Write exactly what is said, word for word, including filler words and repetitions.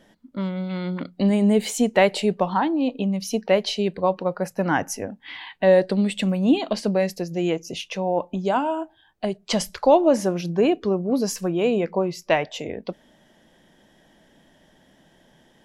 Не, не всі течії погані і не всі течії про прокрастинацію. Тому що мені особисто здається, що я частково завжди пливу за своєю якоюсь течією.